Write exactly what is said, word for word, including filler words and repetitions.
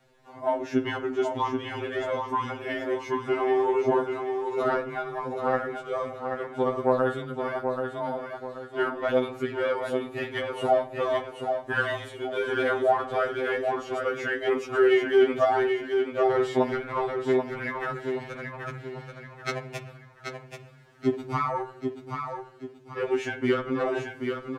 Oh, should be able to just block the unity on front and it should go work. Tighten on the wires, plug the wires in the wires, wires in the wires. They're metal feedback, so you can't get it swamped up. Very easy to do. They have watertight, they have just make sure you get them straight, get them tight, get them tight, slung it over, slung it in there. Get the power, get the power, and we should be up and running, should be up and